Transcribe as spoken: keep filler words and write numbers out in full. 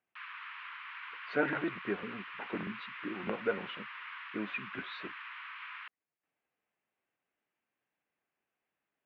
Saint-Gervais-du-Perron est une commune située au nord d'Alençon et au sud de Sées.